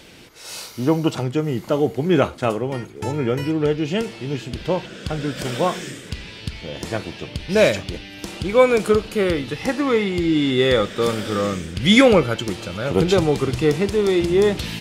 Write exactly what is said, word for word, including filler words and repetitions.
이 정도 장점이 있다고 봅니다. 자, 그러면 오늘 연주를 해주신 인우 씨부터 한 줄 평과 네, 해장국 좀. 네. 예. 이거는 그렇게 이제 헤드웨이의 어떤 그런 위용을 가지고 있잖아요. 그렇죠. 근데 뭐 그렇게 헤드웨이의